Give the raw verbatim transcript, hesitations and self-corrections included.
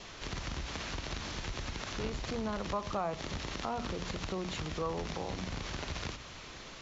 Кристина Орбакайте. Ах, эти тучи в голубом.